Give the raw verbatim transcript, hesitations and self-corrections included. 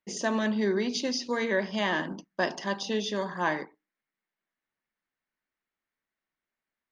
Someone who reaches for your hand but touches your heart.